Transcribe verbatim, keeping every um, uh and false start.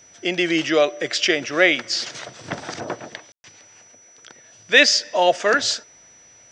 individual exchange rates. This offers